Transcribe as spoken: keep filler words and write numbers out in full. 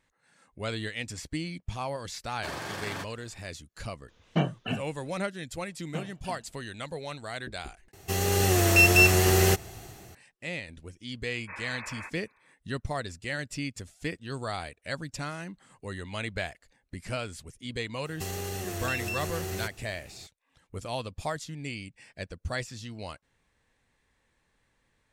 Whether you're into speed, power, or style, eBay Motors has you covered. With over one hundred twenty-two million parts for your number one ride or die. And with eBay Guarantee Fit, your part is guaranteed to fit your ride every time or your money back. Because with eBay Motors, you're burning rubber, not cash. With all the parts you need at the prices you want.